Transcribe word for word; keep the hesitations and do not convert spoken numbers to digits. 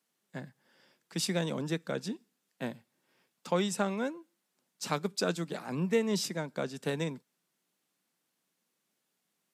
예. 그 시간이 언제까지? 예. 더 이상은 자급자족이 안 되는 시간까지 되는